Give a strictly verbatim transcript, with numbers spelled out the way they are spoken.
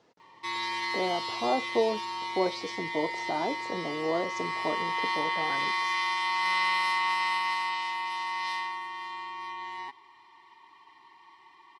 There are powerful forces on both sides, and the war is important to both armies.